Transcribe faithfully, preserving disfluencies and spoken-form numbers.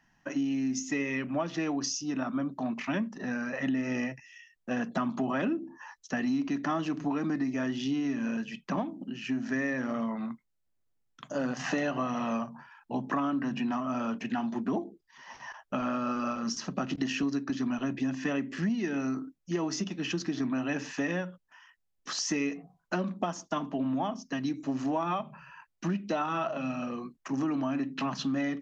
Et c'est, moi, j'ai aussi la même contrainte. Euh, elle est euh, temporelle. C'est-à-dire que quand je pourrais me dégager euh, du temps, je vais euh, euh, faire euh, reprendre du, euh, du Nambudo. Euh, ça fait partie des choses que j'aimerais bien faire. Et puis, euh, il y a aussi quelque chose que j'aimerais faire. C'est un passe-temps pour moi, c'est-à-dire pouvoir plus tard euh, trouver le moyen de transmettre